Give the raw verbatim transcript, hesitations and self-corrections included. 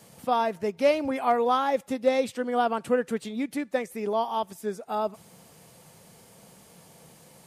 five The Game. We are live today, streaming live on Twitter, Twitch, and YouTube. Thanks to the law offices of